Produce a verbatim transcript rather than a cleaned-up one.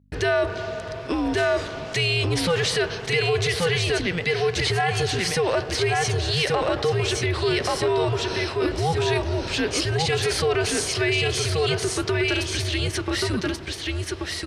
Да, да, ты не ссоришься, в первую очередь с родителями. Начинается же все от твоей семьи, а потом уже переходит все глубже и глубже. Если начнется ссора с твоей семьей, то потом это распространится повсюду.